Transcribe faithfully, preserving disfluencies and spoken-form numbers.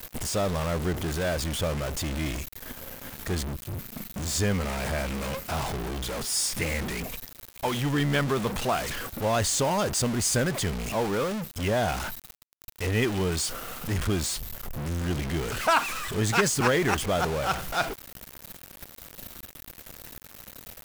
the sideline, I ripped his ass. He was talking about T V. Because Zim and I had an oh, it was outstanding. Oh, you remember the play? Well, I saw it. Somebody sent it to me. Oh, really? Yeah. And it was, it was really good. It was against the Raiders, by the way.